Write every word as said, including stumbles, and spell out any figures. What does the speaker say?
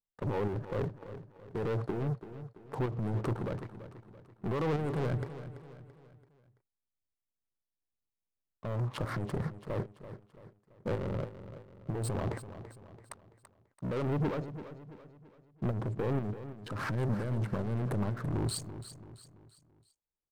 طب اقول لك طيب ايه رايك تقوم خد تطلب اكل، جرب ان تطلب اكل. اه صحيت يعني. طيب بص يا معلم، بدل ما تطلب اكل ما انت تقول شحات، ده مش معناه ان انت معاك فلوس.